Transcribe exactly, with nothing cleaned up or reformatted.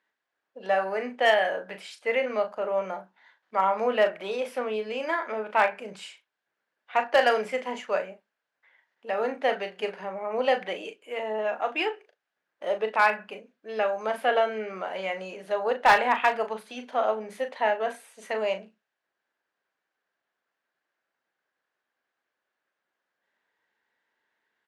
لو أنت بتشتري المكرونة معمولة بدقيق سمولينا مبتعجنش حتى لو نسيتها شوية، لو أنت بتجيبها معمولة بدقيق أبيض بتعجن لو مثلا يعني زودت عليها حاجة بسيطة أو نسيتها بس ثواني.